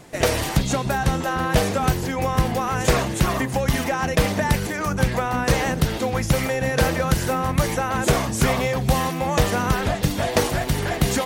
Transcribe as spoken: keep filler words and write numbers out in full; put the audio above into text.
Jump out of line, start to unwind. Before you gotta get back to the grind. And don't waste a minute of your summertime. Sing it one more time.